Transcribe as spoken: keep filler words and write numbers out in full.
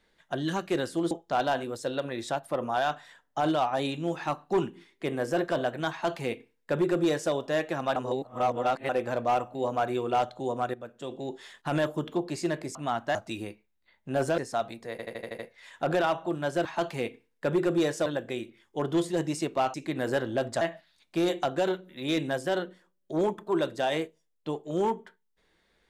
अल्लाह के रसूल सल्लल्लाहु अलैहि वसल्लम ने इरशाद फरमाया, अल आइनु हक़्क़ुन, के नजर का लगना हक है। कभी कभी ऐसा होता है कि हमारे बुरा बुरा हमारे घर बार को, हमारी औलाद को, हमारे बच्चों को, हमें खुद को किसी न किसी में आता आती है, नजर से साबित है। अगर आपको नजर हक है, कभी कभी ऐसा लग गई, और दूसरी हदीस पाक की नजर लग जाए कि अगर ये नजर ऊंट को लग जाए तो ऊंट